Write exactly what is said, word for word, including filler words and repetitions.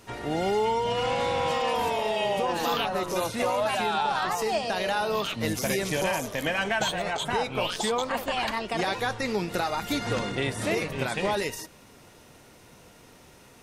Dos horas de cocción, ciento sesenta grados el tiempo. Impresionante, me dan ganas de de cocción. Y acá tengo un trabajito extra. ¿Cuál es?